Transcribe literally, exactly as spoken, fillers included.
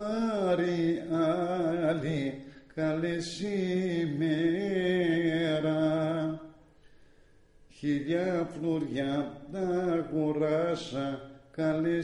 άλλη καλή σήμερα. Χιλιά φλουριά τα αγοράσα καλή